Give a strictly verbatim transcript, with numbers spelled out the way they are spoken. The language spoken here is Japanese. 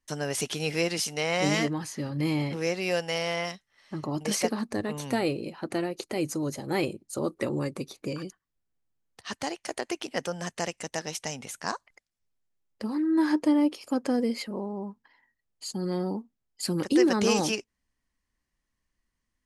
その上責任増えるしね。増えますよね。増えるよね。なんかでした、私が働きたうん。い、働きたい像じゃないぞって思えてきて、働き方的にはどんな働き方がしたいんですか？どんな働き方でしょう。その、その例えば今の、定時、